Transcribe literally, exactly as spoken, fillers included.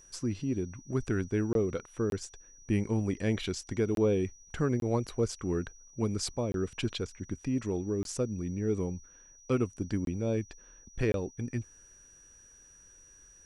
heated, whither they rode at first, being only anxious to get away, turning once westward, when the spire of Chichester Cathedral rose suddenly near them, out of the dewy night, pale and in